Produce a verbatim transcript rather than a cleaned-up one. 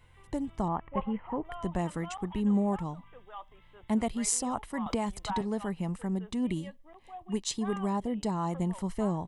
been thought that he hoped the beverage would be mortal, and that he sought for death to deliver him from a duty which he would rather die than fulfill.